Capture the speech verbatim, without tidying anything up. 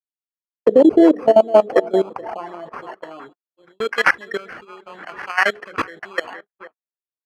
The bankers almost agreed to finance this loan, with Lucas negotiating a five-picture deal.